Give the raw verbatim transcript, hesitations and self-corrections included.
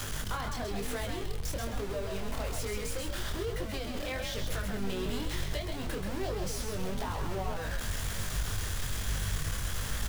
I tell you, Freddy, said Uncle William quite seriously, we could get an airship from him maybe, then he could really swim without water.